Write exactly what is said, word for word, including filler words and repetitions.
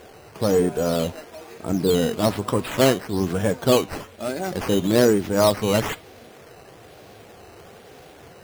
played uh, under also Coach Franks, who was the head coach oh, yeah. at Saint Mary's. They also that's